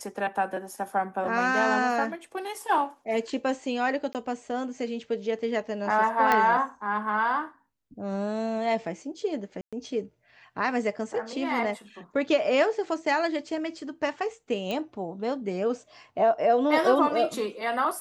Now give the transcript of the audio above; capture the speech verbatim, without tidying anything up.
ser tratada dessa forma pela mãe dela, é uma forma Ah, de punição. é tipo assim, olha o que eu tô passando, se a gente podia ter já ter nossas coisas. Aham, aham. Ah, é, faz sentido, faz sentido. Ah, mas é Pra mim cansativo, é, né? tipo. Porque eu, se fosse ela, já tinha metido o pé faz tempo. Meu Deus. Eu, eu não. Eu não vou Eu, eu- mentir, eu não